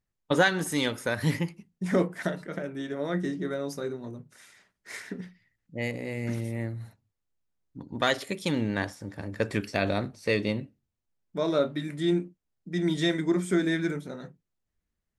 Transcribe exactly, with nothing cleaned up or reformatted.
Ozan mısın yoksa? Yok kanka ben değilim ama keşke ben olsaydım adam. Ee, Başka kim dinlersin kanka Türklerden sevdiğin? Valla bildiğin bilmeyeceğin bir grup söyleyebilirim sana.